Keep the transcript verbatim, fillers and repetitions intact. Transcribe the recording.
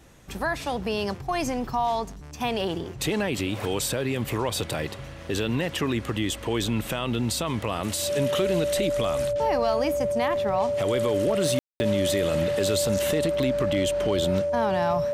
Controversial being a poison called ten eighty. ten eighty, or sodium fluorocetate, is a naturally produced poison found in some plants, including the tea plant. Oh, well, at least it's natural. However, what is used in New Zealand is a synthetically produced poison. Oh no.